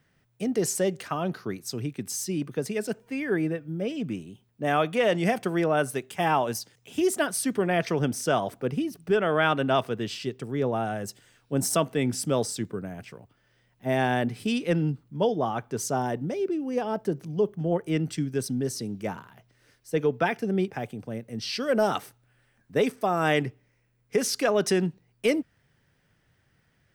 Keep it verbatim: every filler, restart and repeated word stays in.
into said concrete so he could see, because he has a theory that maybe... Now, again, you have to realize that Cal is... He's not supernatural himself, but he's been around enough of this shit to realize when something smells supernatural. And he and Moloch decide maybe we ought to look more into this missing guy. So they go back to the meatpacking plant, and sure enough, they find his skeleton in...